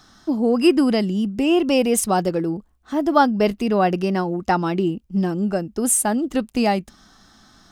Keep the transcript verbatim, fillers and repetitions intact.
ಹೋಗಿದ್ದೂರಲ್ಲಿ ಬೇರ್ಬೇರೆ ಸ್ವಾದಗಳು, ಹದವಾಗ್ ಬೆರ್ತಿರೋ ಅಡ್ಗೆನ ಊಟ ಮಾಡಿ ನಂಗಂತೂ ಸಂತೃಪ್ತಿ ಆಯ್ತು.